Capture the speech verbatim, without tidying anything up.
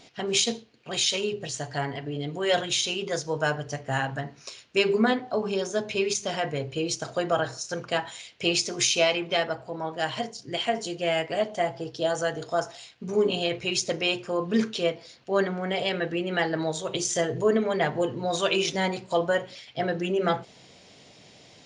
هەمیشە ڕیشەیی پرسەکان ئەبینن بۆیە ڕیشەیی دەست بۆ بابەتەکە بن بێگومان ئەو هێزە پێویستە هەبێ پێویستە خۆی بەڕێخستن بکە پێویستە وشیاری بدا بە کۆمەڵگا لە هەر جێگایەکە هەر تاکێکی ئازادی خواست بوونی هەیە پێویستە بەیەکەوە بلکێت بۆ نمونە ئێمە بینیمان لە مۆزوعی سەر بۆ نمونە بۆ مۆزوعی ژنانی کۆڵبەر ئێمە بینیمان